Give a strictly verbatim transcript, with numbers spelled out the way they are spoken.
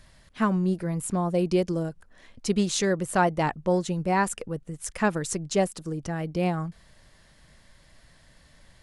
How meager and small they did look, to be sure, beside that bulging basket with its cover suggestively tied down.